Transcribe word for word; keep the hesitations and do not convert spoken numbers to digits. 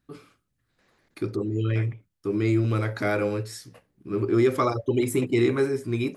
Que eu tomei, tomei uma na cara antes. Eu eu ia falar, tomei sem querer, mas ninguém